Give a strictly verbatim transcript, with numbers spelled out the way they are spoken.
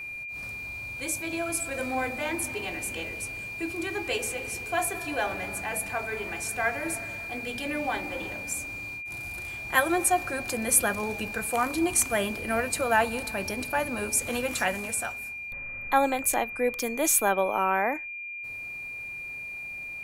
This video is for the more advanced beginner skaters, who can do the basics plus a few elements as covered in my Starters and Beginner one videos. Elements I've grouped in this level will be performed and explained in order to allow you to identify the moves and even try them yourself. Elements I've grouped in this level are